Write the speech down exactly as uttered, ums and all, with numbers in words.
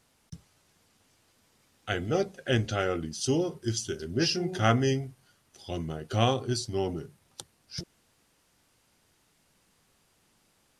I'm not entirely sure if the emission coming from my car is normal.